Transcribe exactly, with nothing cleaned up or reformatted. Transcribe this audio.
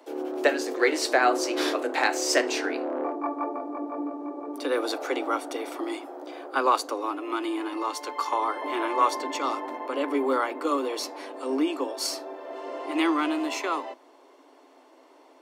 That is the greatest fallacy of the past century. Today was a pretty rough day for me. I lost a lot of money, and I lost a car, and I lost a job. But everywhere I go, there's illegals, and they're running the show.